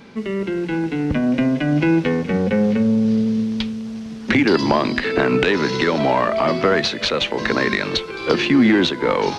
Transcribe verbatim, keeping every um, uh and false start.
Peter Monk and David Gilmour are very successful Canadians. A few years ago,